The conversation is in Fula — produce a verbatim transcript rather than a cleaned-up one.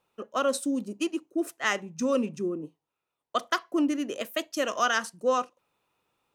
orasuji ɗiɗi kufɗaɗi joni joni o takkodiriɗi e feccere oras goto.